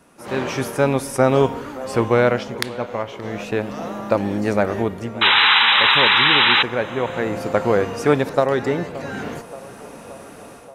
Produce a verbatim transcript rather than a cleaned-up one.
Следующую сцену, сцену с ЛБРшниками допрашивающие, там, не знаю, какого-то дебила. Так вот, дебила будет играть Леха и все такое. Сегодня второй день.